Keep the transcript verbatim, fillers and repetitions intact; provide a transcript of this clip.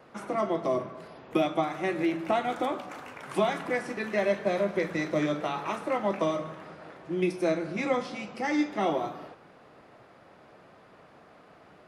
Astra Motor, Bapak Henry Tanoto, Vice President Director P T Toyota Astra Motor, Mister Hiroshi Kayukawa,